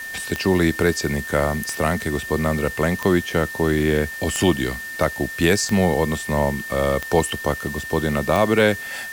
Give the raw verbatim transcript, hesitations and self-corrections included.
ste čuli i predsjednika stranke, gospodina Andreja Plenkovića, koji je osudio takvu pjesmu, odnosno postupak gospodina Dabre,